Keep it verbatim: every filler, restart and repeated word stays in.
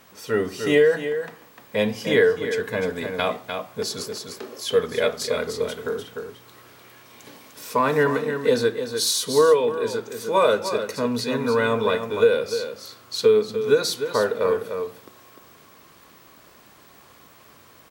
through, through here, here and here, and here, which are kind which of the kind out, of the out. This is this is sort of the outside of those curves. curves. Finer, Finer as it is it swirled, swirled as it as floods, it, floods, it comes it in around, around like, like this. this. So, so this, this part of, of